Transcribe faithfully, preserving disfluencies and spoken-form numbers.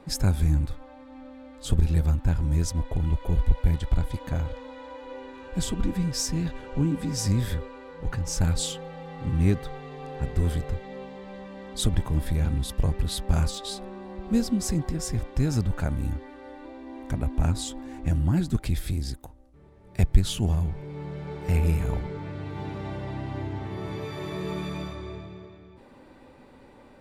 Está vendo? Sobre levantar mesmo quando o corpo pede para ficar. É sobre vencer o invisível, o cansaço, o medo, a dúvida. Sobre confiar nos próprios passos, mesmo sem ter certeza do caminho. Cada passo é mais do que físico, é pessoal, é real.